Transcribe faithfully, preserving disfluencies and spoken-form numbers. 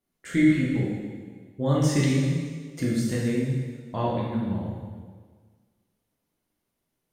Three people, one sitting, two standing, all in a mall.